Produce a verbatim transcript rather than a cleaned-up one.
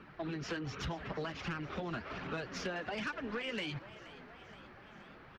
Tomlinson's top left-hand corner, but uh, they haven't really